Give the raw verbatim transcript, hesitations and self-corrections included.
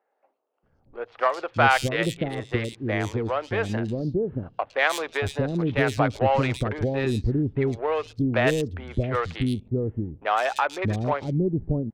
Let's start with the fact that it is a family-run business. A family business which stands by quality and produces the world's best beef jerky. Now, I, I've made this point